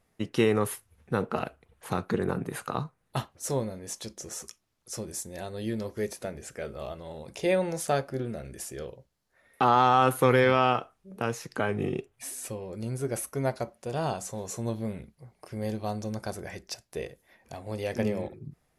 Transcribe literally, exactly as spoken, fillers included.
理系のすなんかサークルなんですか？あ、そうなんです。ちょっとそ、そうですね。あの、言うの遅れてたんですけど、あの、軽音のサークルなんですよ。ああー、それで、は確かに。そう、人数が少なかったら、そう、その分、組めるバンドの数が減っちゃって、あ、盛り上がりもうん。